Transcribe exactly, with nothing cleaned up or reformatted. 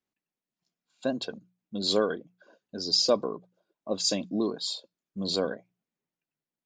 Fenton, Missouri is a suburb of Saint Louis, Missouri.